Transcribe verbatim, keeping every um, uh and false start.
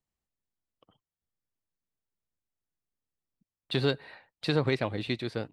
就是就是回想回去，就是